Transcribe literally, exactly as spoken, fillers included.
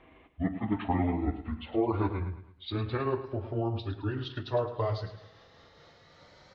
Look for the trailer of Guitar Heaven. Santana performs the greatest guitar classic.